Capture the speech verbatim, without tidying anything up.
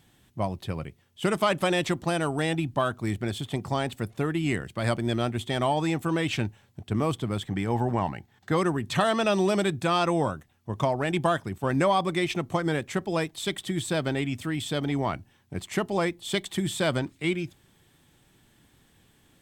volatility. Certified financial planner Randy Barkley has been assisting clients for thirty years by helping them understand all the information that to most of us can be overwhelming. Go to retirement unlimited dot org or call Randy Barkley for a no-obligation appointment at eight eight eight, six two seven, eight three seven one. That's eight eight eight, six two seven, eight three seven one.